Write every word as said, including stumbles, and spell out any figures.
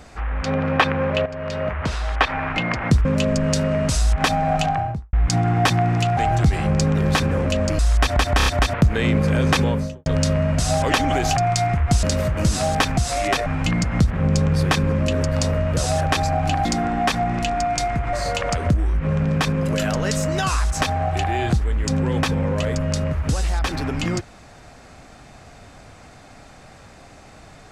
to me. There's no names Asimov. Are you listening? Yeah. So you wouldn't really call it Bell Peppers and D J? I would. Well, it's not! It is when you're broke, alright? What happened to the music?